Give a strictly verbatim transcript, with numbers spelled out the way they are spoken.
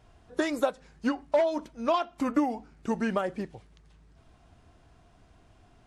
things that you ought not to do to be my people.